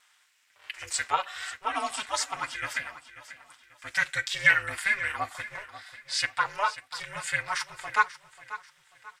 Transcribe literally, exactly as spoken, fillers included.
Je ne sais pas. Moi, le recrutement, c'est pas moi qui le fais. Peut-être que Kylian le fait, mais le recrutement, c'est pas moi qui le fais. Moi, je comprends pas.